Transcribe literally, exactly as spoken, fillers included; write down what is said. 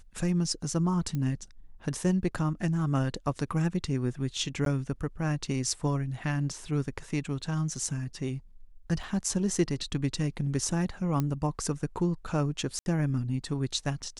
famous as a martinet, had then become enamoured of the gravity with which she drove the proprieties four in hand through the Cathedral Town Society, and had solicited to be taken beside her on the box of the cool coach of ceremony to which that